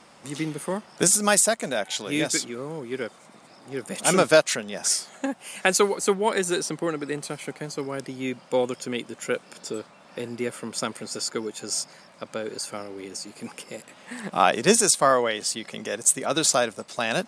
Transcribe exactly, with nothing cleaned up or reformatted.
Have you been before? This is my second, actually, You've yes. Been, oh, you're a, you're a veteran. I'm a veteran, yes. And so, so what is it that's important about the International Council? Why do you bother to make the trip to India from San Francisco, which is about as far away as you can get? Uh, it is as far away as you can get. It's the other side of the planet.